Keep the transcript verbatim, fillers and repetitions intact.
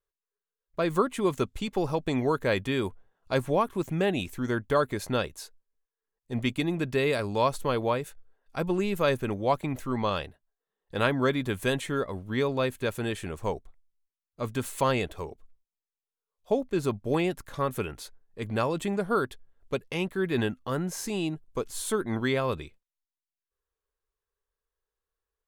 By virtue of the people-helping work I do, I've walked with many through their darkest nights. In beginning the day I lost my wife, I believe I have been walking through mine, and I'm ready to venture a real-life definition of hope, of defiant hope. Hope is a buoyant confidence, acknowledging the hurt, but anchored in an unseen but certain reality.